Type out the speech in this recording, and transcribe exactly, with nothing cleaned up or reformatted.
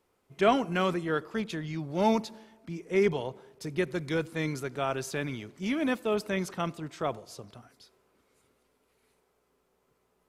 don't know that you're a creature, you won't be able to get the good things that God is sending you, even if those things come through trouble sometimes.